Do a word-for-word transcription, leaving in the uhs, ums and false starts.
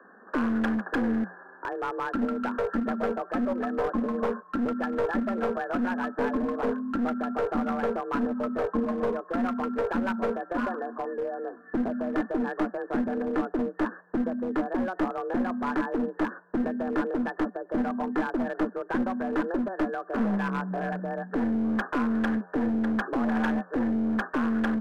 Ay mamacita, te cuento que tú me motivas, y que al mirarte no puedo tragar saliva, porque con todo esto mami tú te tienes, yo quiero conquistarla porque sé que me conviene, este ya tiene algo sensual que me hipnotiza, que sin quererlo todo me lo paraliza, vete mamita que te quiero complacer, disfrutando plenamente de lo que quieras hacer, voy a darle